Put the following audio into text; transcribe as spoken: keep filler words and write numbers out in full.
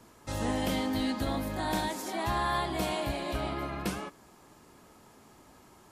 För ännu doftar kärlek.